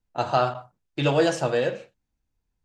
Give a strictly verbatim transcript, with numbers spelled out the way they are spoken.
Ajá. Y lo voy a saber.